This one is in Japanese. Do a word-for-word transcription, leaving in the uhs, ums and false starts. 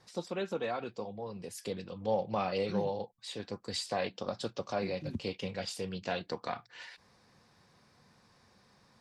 人それぞれあると思うんですけれども、まあ、英語はい。を習得したいとか、ちょっと海外のうんうん。経験がしてみたいとか。